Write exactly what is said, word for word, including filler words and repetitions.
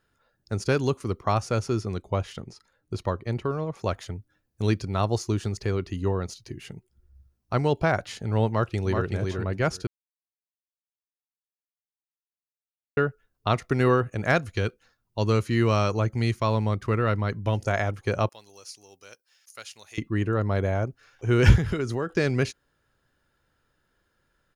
Instead, look for the processes and the questions that spark internal reflection and lead to novel solutions tailored to your institution. I'm Will Patch, Enrollment Marketing Leader marketing at Niche, and my guest today, entrepreneur and advocate. Although if you, uh, like me, follow him on Twitter, I might bump that advocate up on the list a little bit. Professional hate reader, I might add, who, who has worked in mission